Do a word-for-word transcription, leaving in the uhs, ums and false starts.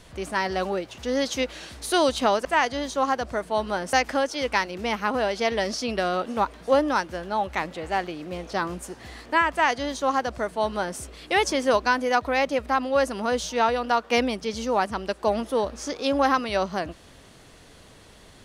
design language， 就是去诉求。再来就是说它的 performance， 在科技的感里面还会有一些人性的暖温暖的那种感觉在里面这样子。那再来就是说它的 performance， 因为其实我刚刚提到 creative， 他们为什么会需要用到 gaming 机器去完成他们的工作，是因为他们有很